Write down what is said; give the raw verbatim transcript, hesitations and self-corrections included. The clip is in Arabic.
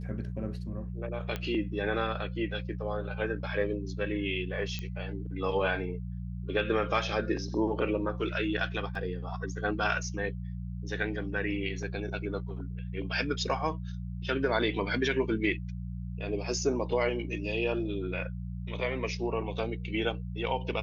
تحب تاكلها باستمرار؟ لا لا اكيد، يعني انا اكيد اكيد طبعا الاكلات البحريه بالنسبه لي العشق، فاهم اللي هو يعني بجد ما ينفعش اعدي اسبوع غير لما اكل اي اكله بحريه بقى، اذا كان بقى اسماك، اذا كان جمبري، اذا كان الاكل ده كله يعني. وبحب بصراحه، مش هكدب عليك ما بحبش اكله في البيت. يعني بحس المطاعم اللي هي المطاعم المشهوره، المطاعم الكبيره، هي اه بتبقى